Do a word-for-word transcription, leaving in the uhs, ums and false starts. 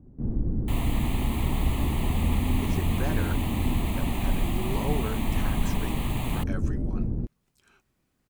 Is it better that we have a lower tax rate for everyone?